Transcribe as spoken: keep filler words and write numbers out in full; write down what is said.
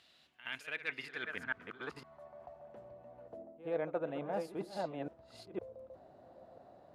and select the digital pin. Here enter the name as switch.